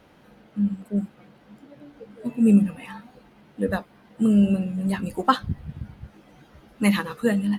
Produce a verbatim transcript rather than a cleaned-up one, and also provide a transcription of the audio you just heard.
อืมกูแล้วกูมีมึงทำไมอะหรือแบบมึงมึงมึงอยากมีกูเปล่าในฐานะเพื่อนนี่แหละ